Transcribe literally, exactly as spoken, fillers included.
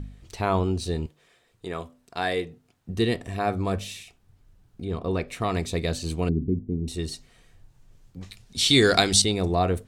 towns, and, you know, I didn't have much, you know, electronics, I guess, is one of the big things. Is here I'm seeing a lot of